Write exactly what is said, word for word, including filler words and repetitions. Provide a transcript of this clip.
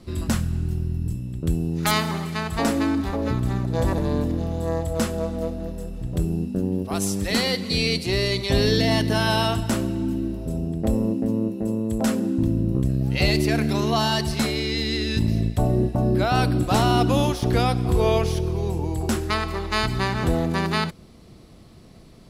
Последний день лета, ветер гладит, как бабушка кошку.